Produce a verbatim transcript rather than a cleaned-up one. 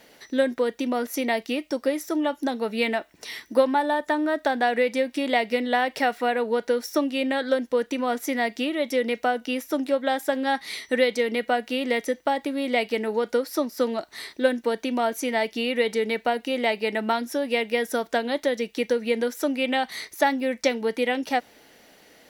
lon po timal sinaki tukai sunglap na goviena gomala tanga tanda radio ki lagen la khafar woto sungina lon po timal sinaki radio nepal ki sungyobla sanga radio nepal ki lechet patiwi lagen woto sungsung lon po timal sinaki radio nepal ki lagen mangso gerge sop tanga tadi kito yendo sungina sangyur tengbotirang khap